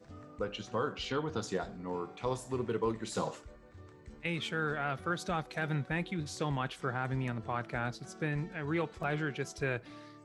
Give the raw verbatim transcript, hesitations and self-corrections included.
Let's just start. Share with us, Yatin, or tell us a little bit about yourself. Hey, sure. Uh, first off, Kevin, thank you so much for having me on the podcast. It's been a real pleasure just to